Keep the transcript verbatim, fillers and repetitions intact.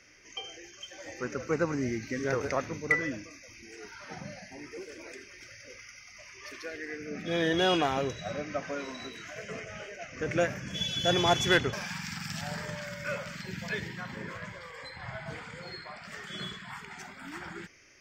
Apa itu apa itu bunyi? Kita start pun pura ni. Ni ini mana? Ketle, dan march betul.